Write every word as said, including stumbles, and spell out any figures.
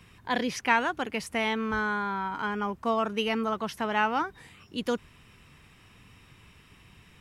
arriscada perquè estem en el cor, diguem, de la Costa Brava i tot